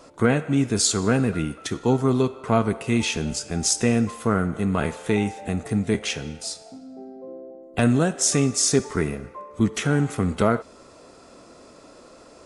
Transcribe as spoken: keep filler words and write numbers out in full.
Grant me the serenity to overlook provocations and stand firm in my faith and convictions. And let Saint Cyprian, who turned from dark